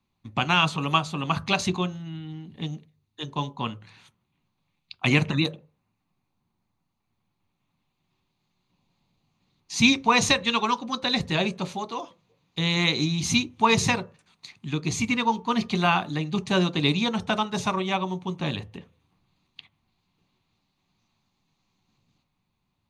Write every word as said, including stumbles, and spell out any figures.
Empanadas son lo más, son lo más clásico en, en, en Concón. Ayer te había- Sí, puede ser. Yo no conozco Punta del Este, he visto fotos eh, y sí, puede ser. Lo que sí tiene Concón es que la, la industria de hotelería no está tan desarrollada como en Punta del Este.